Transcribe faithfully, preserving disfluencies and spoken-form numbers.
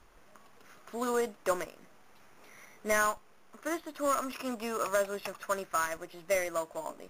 fluid domain. Now, for this tutorial, I'm just going to do a resolution of twenty-five, which is very low quality.